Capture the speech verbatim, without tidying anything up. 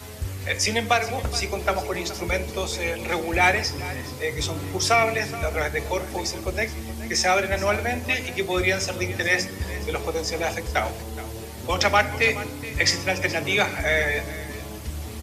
Sin embargo, sí contamos con instrumentos eh, regulares eh, que son cursables a través de Corfo y Cercotec, que se abren anualmente y que podrían ser de interés de los potenciales afectados. Por otra parte, existen alternativas eh,